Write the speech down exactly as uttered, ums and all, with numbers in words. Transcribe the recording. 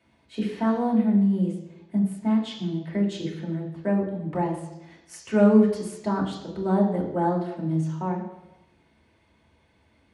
She fell on her knees and, snatching a kerchief from her throat and breast, strove to staunch the blood that welled from his heart.